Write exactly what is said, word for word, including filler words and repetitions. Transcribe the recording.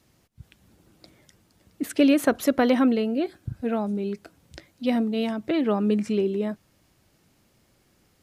इसके लिए सबसे पहले हम लेंगे रॉ मिल्क। ये हमने यहाँ पे रॉ मिल्क ले लिया।